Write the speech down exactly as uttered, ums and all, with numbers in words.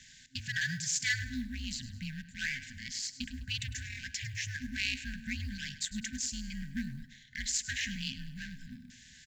If an understandable reason be required for this, it would be to draw attention away from the green lights which were seen in the room, and especially in the well hole.